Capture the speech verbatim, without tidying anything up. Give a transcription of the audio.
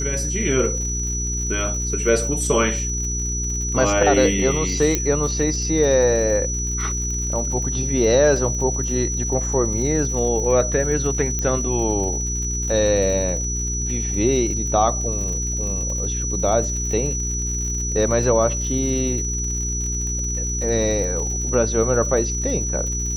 tivesse dinheiro, né? Se eu tivesse condições. Mas, Mas, cara, eu não sei, eu não sei se é, é um pouco de viés, é um pouco de, de conformismo, ou até mesmo tentando é, viver e lidar com, com as dificuldades que tem. É, mas eu acho que é, o Brasil é o melhor país que tem, cara.